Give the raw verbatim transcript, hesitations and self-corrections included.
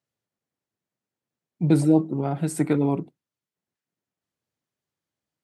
بالضبط، باحس كده برضه.